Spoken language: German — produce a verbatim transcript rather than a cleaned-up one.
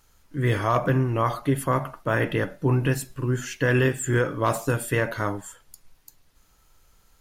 Wir haben nachgefragt bei der Bundesprüfstelle für Wasserverkauf.